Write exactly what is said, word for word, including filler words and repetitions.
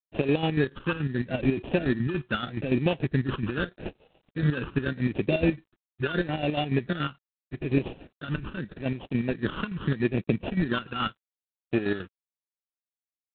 so alarm the external, uh, the external exister and goes market condition direct, index to them and to go. They don't align with that because it's, that makes sense. I'm just going to make the assumption that they're going to continue like that for